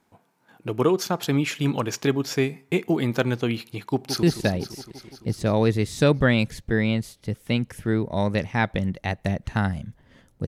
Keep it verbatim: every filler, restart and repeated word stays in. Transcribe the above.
Do budoucna přemýšlím o distribuci i u internetových knihkupců. It's always a sobering experience to think through all that happened at that time.